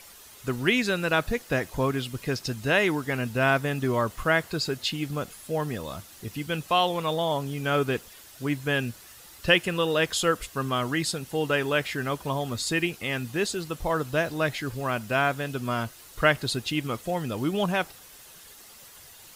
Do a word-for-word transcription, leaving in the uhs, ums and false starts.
The reason that I picked that quote is because today we're going to dive into our practice achievement formula. If you've been following along, you know that we've been taking little excerpts from my recent full-day lecture in Oklahoma City, and this is the part of that lecture where I dive into my practice achievement formula. We won't have